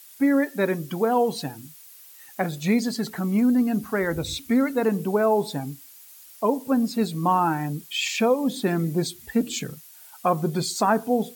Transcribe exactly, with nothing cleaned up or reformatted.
Spirit that indwells him, as Jesus is communing in prayer, the Spirit that indwells him opens his mind, shows him this picture of the disciples